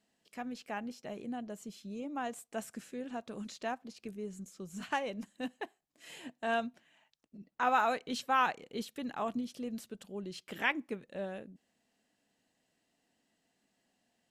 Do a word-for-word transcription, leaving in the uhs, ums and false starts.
Ich kann mich gar nicht erinnern, dass ich jemals das Gefühl hatte, unsterblich gewesen zu sein. ähm, aber ich war, ich bin auch nicht lebensbedrohlich krank ge äh,